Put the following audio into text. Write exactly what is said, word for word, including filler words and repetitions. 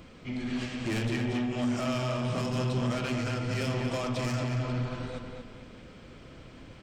يجب المحافظة عليها في أوقاتها.